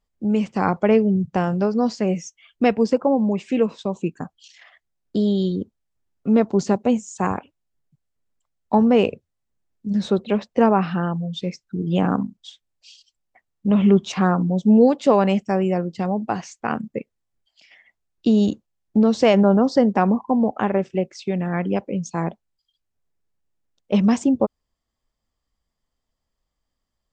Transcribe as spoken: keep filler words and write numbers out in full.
me estaba preguntando, no sé, es- me puse como muy filosófica y me puse a pensar, hombre, nosotros trabajamos, estudiamos, nos luchamos mucho en esta vida, luchamos bastante y no sé, no nos sentamos como a reflexionar y a pensar, es más importante.